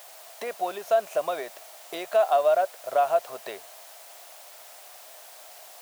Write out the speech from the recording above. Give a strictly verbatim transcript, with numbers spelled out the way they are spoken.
ते पोलिसांसमवेत एका आवारात राहत होते.